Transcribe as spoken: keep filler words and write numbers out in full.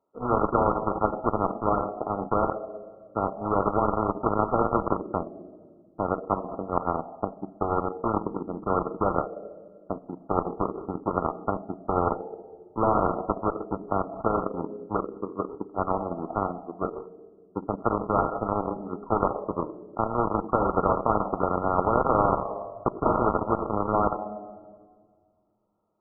You know, the dog has given us life and breath, that you are the one who has given us every good thing, so that comes from your heart. Thank you for the food that we've enjoyed together. Thank you for the books you've given us. Thank you for lives with which we can serve you, lips with which we can honour you, hands with which we can put into action all that you call us to do. And Lord, we pray that our time together now, wherever our particular position in life